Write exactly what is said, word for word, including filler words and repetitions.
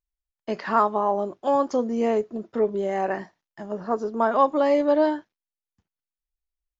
Ik haw al in oantal diëten probearre en wat hat it my oplevere?